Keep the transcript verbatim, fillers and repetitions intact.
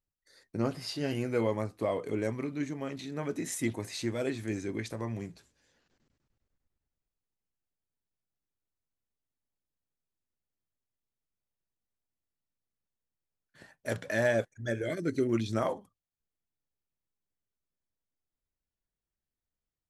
Eu não assisti ainda o Ama atual. Eu lembro do Jumanji de noventa e cinco, eu assisti várias vezes, eu gostava muito. É, é melhor do que o original?